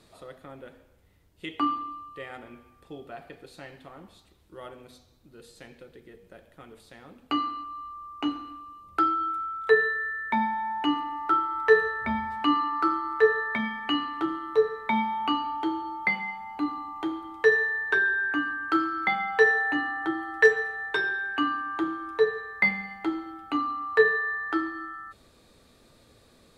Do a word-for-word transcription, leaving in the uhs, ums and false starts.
So I kind of hit down and pull back at the same time, right in the, the center to get that kind of sound.